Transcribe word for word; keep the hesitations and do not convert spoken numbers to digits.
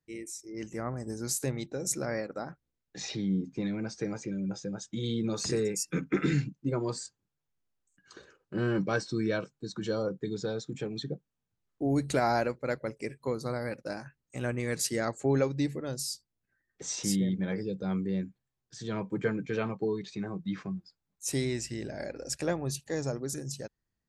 Sí, sí, últimamente esos temitas, la verdad. Sí, tiene buenos temas, tiene buenos temas. Y no Sí, sí, sé, sí. digamos, mm, para estudiar, ¿te escucha, te gusta escuchar música? Uy, claro, para cualquier cosa, la verdad. En la universidad, full audífonos, Sí, mira que siempre. yo también. Sí, yo, no, pu- yo, no- yo ya no puedo ir sin audífonos. Sí, sí, la verdad es que la música es algo esencial.